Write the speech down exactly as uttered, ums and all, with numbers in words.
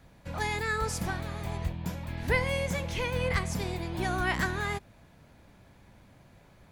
When I was five, raising Cain, I spit in your eye.